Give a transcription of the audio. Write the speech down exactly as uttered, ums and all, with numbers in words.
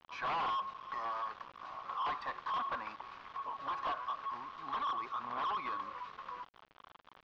job at a high-tech company, we've got literally a million